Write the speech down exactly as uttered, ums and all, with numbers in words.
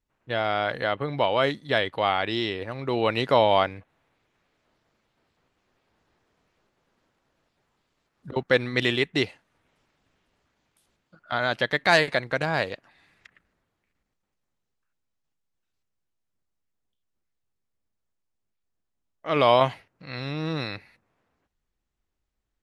อย่าอย่าเพิ่งบอกว่าใหญ่กว่าดิต้องดูอันนี้ก่อนดูเป็นมิลลิลิตรดิอาอาจจะใกล้ๆกันก็ได้อ๋อเหรออืม